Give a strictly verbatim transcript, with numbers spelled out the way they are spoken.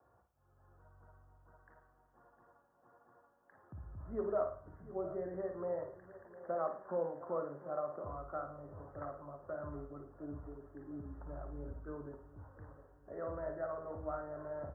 Yeah, what up? It's your boy Jay the Hitman. Shout out to Chrome Recording. Shout out to Archive Nation. Shout out to my family. What it do, what it do, Easy Snap. We in the building. Hey, yo, man, y'all don't know who I am, man.